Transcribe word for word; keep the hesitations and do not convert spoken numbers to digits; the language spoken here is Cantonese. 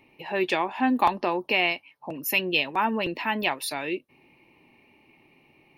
去咗香港島嘅洪聖爺灣泳灘游水